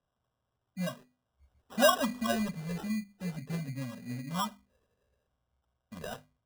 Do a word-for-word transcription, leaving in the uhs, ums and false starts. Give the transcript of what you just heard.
Now, how to play the position is dependability, is it not? Yeah.